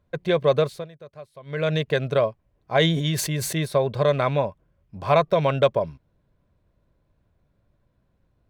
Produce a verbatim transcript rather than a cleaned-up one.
ଜାତୀୟ ପ୍ରଦର୍ଶନୀ ତଥା ସମ୍ମିଳନୀ କେନ୍ଦ୍ର ଆଇଇସିସି ସୌଧର ନାମ ଭାରତ ମଣ୍ଡପମ୍ ।